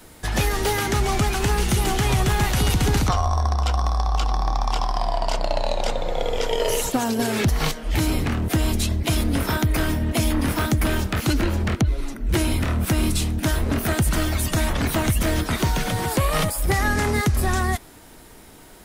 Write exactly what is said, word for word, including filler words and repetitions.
Swallowed. Be rich in your hunger, in your hunger. Be rich, running faster, running faster. Face down in the dark.